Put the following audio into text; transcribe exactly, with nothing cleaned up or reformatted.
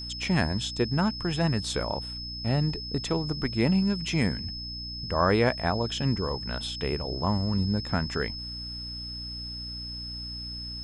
chance did not present itself, and until the beginning of June, Darya Alexandrovna stayed alone in the country.